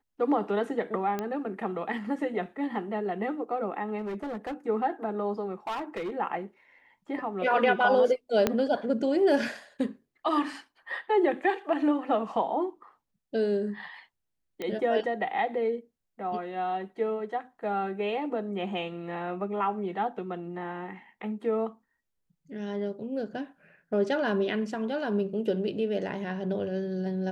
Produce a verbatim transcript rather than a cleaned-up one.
Đúng rồi, tụi nó sẽ giật đồ ăn á, nếu mình cầm đồ ăn nó sẽ giật, cái thành ra là nếu mà có đồ ăn em nghĩ chắc là cất vô hết ba lô xong rồi khóa kỹ lại, chứ không là Đeo có đeo gì ba lô con. trên người không nó giật luôn túi rồi. Ờ, nó giật hết ba lô là khổ. Ừ. Vậy chơi Rồi. cho đã đi. Rồi ờ, trưa chắc ờ, ghé bên nhà hàng ờ, Vân Long gì đó tụi mình ờ, ăn trưa. À, rồi cũng được á. Rồi chắc là mình ăn xong chắc là mình cũng chuẩn bị đi về lại Hà Hà Nội là, là, là